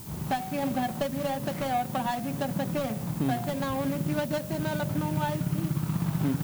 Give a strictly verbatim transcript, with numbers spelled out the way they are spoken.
ताकि हम घर पे भी रह सके और पढ़ाई भी कर सके। पैसे ना होने की वजह से मैं लखनऊ आई थी।